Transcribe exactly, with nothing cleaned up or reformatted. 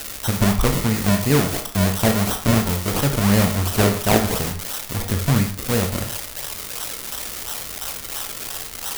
hat man Präsident in Bio in der zweitausendstunde betreffend mehr als der Daumen auf der Hui Feuerwehr.